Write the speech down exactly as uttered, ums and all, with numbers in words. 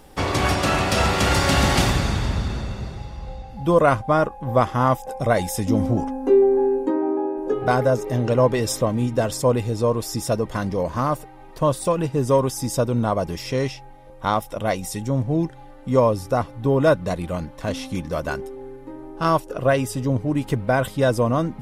دو رهبر و هفت رئیس جمهور. بعد از انقلاب اسلامی در سال هزار و سیصد و پنجاه و هفت تا سال هزار و سیصد و نود و شش هفت رئیس جمهور، یازده دولت در ایران تشکیل دادند. هفت رئیس جمهوری که برخی از آنان